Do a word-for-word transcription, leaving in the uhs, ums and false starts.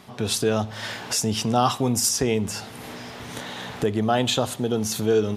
bist, der es nicht nach uns sehnt, der Gemeinschaft mit uns will. Und